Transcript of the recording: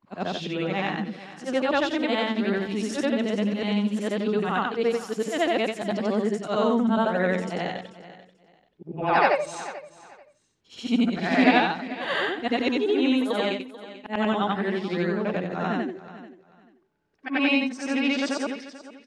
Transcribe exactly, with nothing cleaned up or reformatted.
Actually, again, Skillshare Murphy stood in things that do not make specifics until his own mother is dead. What? Yeah. And it means like, I don't want her to hear what I've done. I mean, so he just